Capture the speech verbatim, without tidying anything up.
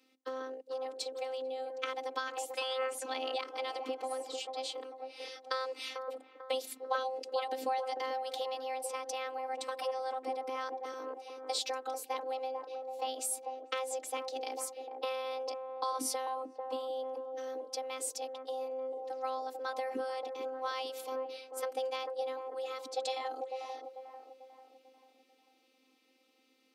Um, you know, to really new out-of-the-box things, like, yeah, and other people want the traditional. Um, while, you know, before the, uh, we came in here and sat down, we were talking a little bit about um, the struggles that women face as executives, and also being um, domestic in the role of motherhood and wife, and something that, you know, we have to do.